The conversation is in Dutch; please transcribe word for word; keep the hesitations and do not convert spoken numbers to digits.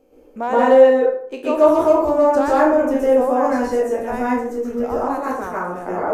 Maar, maar uh, ik, ik kan toch ook gewoon een timer op de telefoon gaan zetten en vijfentwintig minuten af laten gaan.